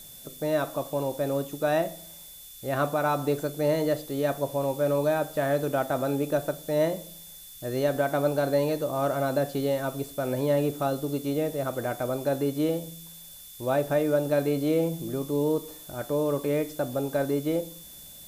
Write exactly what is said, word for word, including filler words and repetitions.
सकते हैं आपका फ़ोन ओपन हो चुका है। यहाँ पर आप देख सकते हैं जस्ट ये आपका फ़ोन ओपन हो गया। आप चाहें तो डाटा बंद भी कर सकते हैं। यदि आप डाटा बंद कर देंगे तो और अनदर चीज़ें आपकी इस पर नहीं आएगी, फालतू की चीज़ें। तो यहाँ पर डाटा बंद कर दीजिए, वाईफाई बंद कर दीजिए, ब्लूटूथ, ऑटो रोटेट सब बंद कर दीजिए।